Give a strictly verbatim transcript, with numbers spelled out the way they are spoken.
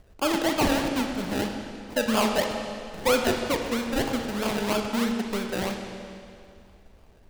I was able to listen to her, said Margaret, voice that stopped and talking to another like musical boy.